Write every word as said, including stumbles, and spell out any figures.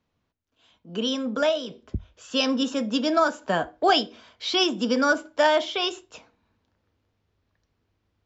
Greenblade семьдесят девяносто. Ой, шесть девяносто шесть.